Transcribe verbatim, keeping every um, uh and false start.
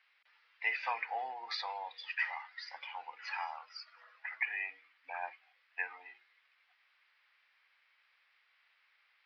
They found all sorts of traps at Howard's house, including Mac, Billy,